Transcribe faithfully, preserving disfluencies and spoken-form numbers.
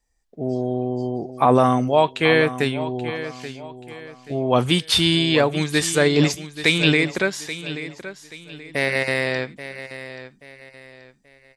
o Alan Walker, tem o, o Avicii, alguns desses aí, eles têm letras, é,